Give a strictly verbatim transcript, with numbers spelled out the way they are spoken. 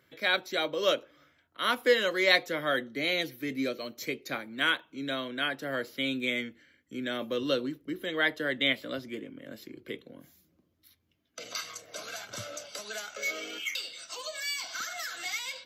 Cap to y'all, but look, I'm finna react to her dance videos on TikTok. Not, you know, not to her singing, you know, but look, we, we finna react to her dancing. Let's get it, man. Let's see, pick one.